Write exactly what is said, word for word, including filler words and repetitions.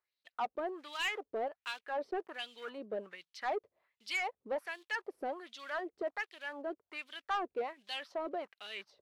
अपन दुआरि पर आकर्षक रंगोली बनबैत छथि जे वसंतक संग जुड़ल चटक रंगक तीव्रता के दर्शबैत अछि।